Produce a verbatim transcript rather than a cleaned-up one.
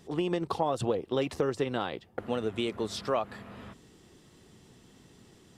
Lehman Causeway late Thursday night. One of the vehicles struck